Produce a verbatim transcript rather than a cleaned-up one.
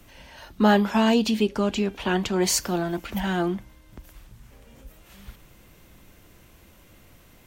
Mae'n rhaid i fi godi'r plant o'r ysgol yn y prynhawn.